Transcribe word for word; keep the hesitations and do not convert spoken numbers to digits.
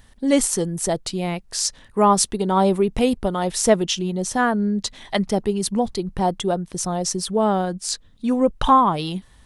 "Listen," said T. X., grasping an ivory paper knife savagely in his hand, and tapping his blotting pad to emphasize his words. "You're a pie."